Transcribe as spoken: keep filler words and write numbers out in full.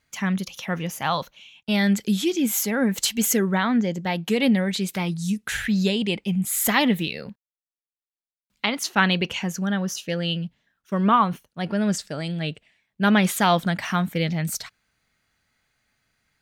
time to take care of yourself. And you deserve to be surrounded by good energies that you created inside of you. And it's funny because when I was feeling for a month, like when I was feeling like not myself, not confident and stuff,